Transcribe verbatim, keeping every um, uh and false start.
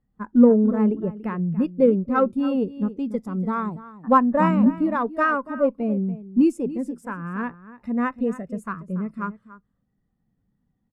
ลงรายละเอียดกันนิดนึงเท่าที่น็อตตี้จะจำได้วันแรกที่เราก้าวเข้าไปเป็นนิสิตนักศึกษาคณะเภสัชศาสตร์เลยนะคะ